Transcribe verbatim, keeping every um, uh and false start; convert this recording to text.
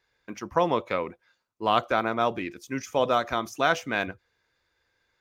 Enter promo code LOCKEDONMLB. That's Nutrafol.com slash men.